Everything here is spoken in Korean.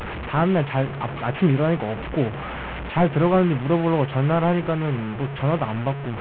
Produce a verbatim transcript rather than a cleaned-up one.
다음날 잘 아, 아침 일어나니까 없고 잘 들어가는지 물어보려고 전화를 하니까는 뭐 전화도 안 받고